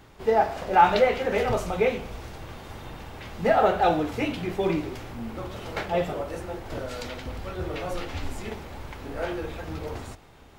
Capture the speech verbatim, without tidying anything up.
بتاع العمليه كده بقينا بصمجيه. نقرا الاول think before you do. دكتور ايوه بعد اذنك، كل ما النظر بيزيد بنقلل حجم القرص.